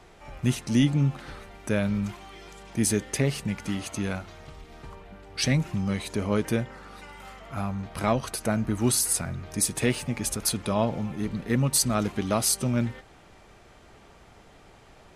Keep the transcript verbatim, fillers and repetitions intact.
nicht liegen, denn diese Technik, die ich dir schenken möchte heute, ähm, braucht dein Bewusstsein. Diese Technik ist dazu da, um eben emotionale Belastungen